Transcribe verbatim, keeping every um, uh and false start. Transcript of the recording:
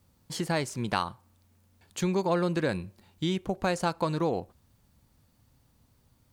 시사했습니다. 중국 언론들은 이 폭발 사건으로